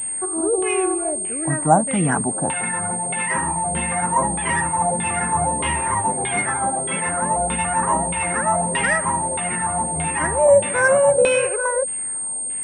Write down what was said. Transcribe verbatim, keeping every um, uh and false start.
Zlata jabuka.